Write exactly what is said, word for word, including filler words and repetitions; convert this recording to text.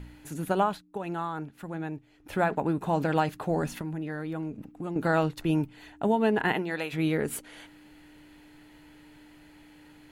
So there's a lot going on for women throughout what we would call their life course, from when you're a young young girl to being a woman and in your later years.